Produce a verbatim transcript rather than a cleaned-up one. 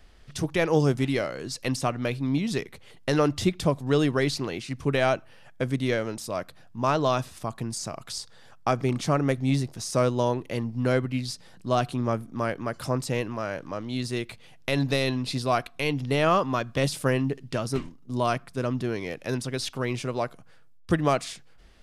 took down all her videos and started making music. And on TikTok really recently, she put out a video and it's like, my life fucking sucks. I've been trying to make music for so long and nobody's liking my, my, my content, my, my music. And then she's like, and now my best friend doesn't like that I'm doing it. And it's like a screenshot of like pretty much